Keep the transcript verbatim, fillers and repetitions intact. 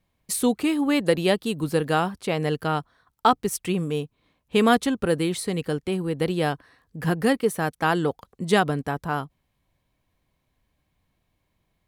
سوکھے ہوئے دریا کی گزرگاہ چینل کا اپ اسٹریم میں ہماچل پردیش سے نکلتے ہوئے دریا گھگھر کے ساتھ تعلق جا بنتا تھا ۔